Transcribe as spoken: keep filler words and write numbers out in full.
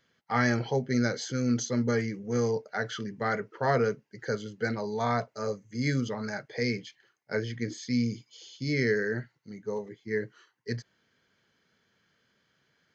I am hoping that soon somebody will actually buy the product, because there's been a lot of views on that page. As you can see here, let me go over here. It's